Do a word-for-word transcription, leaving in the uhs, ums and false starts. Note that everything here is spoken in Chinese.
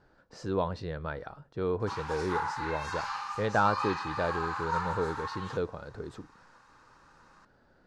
失望性的卖压，就会显得有点失望这样。因为大家最期待就是说，能不能会有一个新车款的推出。